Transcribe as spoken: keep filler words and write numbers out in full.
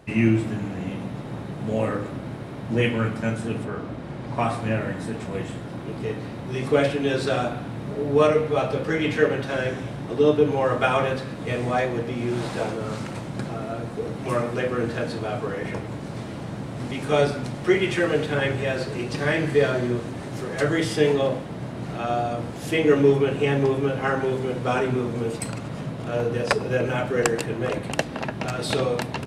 used in the more labor-intensive or cost-mattering situations. Okay. The question is, uh, what about the predetermined time? A little bit more about it and why it would be used on a uh, more labor-intensive operation. Because predetermined time has a time value for every single uh, finger movement, hand movement, arm movement, body movement uh, that's, that an operator can make. Uh, so